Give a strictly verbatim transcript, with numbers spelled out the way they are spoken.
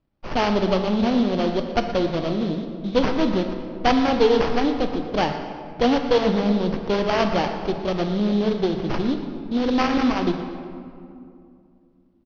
ಸಾವಿರದ ಒಂಬೈನೂರ ಎಪ್ಪತ್ತೈದರಲ್ಲಿ ವಿಶ್ವಜಿತ್ ತಮ್ಮದೇ ಸ್ವಂತ ಚಿತ್ರ ಕಹತೆ ಹೋ ಮುಜ್ಕೋ ರಾಜ ಚಿತ್ರವನ್ನು ನಿರ್ದೇಶಿಸಿ ನಿರ್ಮಾಣ ಮಾಡಿದರು.